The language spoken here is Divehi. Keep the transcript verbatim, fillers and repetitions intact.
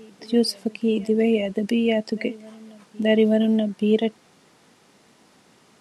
ޔޫސުފަކީ ދިވެހި އަދަބިއްޔާތުގެ ދަރިވަރުންނަށް ބީރަ